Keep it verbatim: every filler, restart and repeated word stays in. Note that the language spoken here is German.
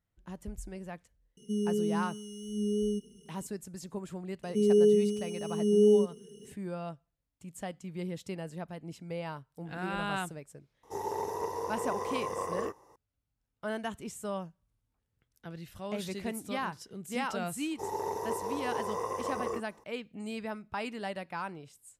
hat Tim zu mir gesagt, also ja, hast du jetzt ein bisschen komisch formuliert, weil ich habe natürlich Kleingeld, aber halt nur für die Zeit, die wir hier stehen. Also ich habe halt nicht mehr, um ah. noch was zu wechseln. Was ja okay ist, ne? Und dann dachte ich so, aber die Frau ey, steht können, jetzt dort ja, und, und sieht ja, das. Ja, und sieht, dass wir, also ich habe halt gesagt, ey, nee, wir haben beide leider gar nichts.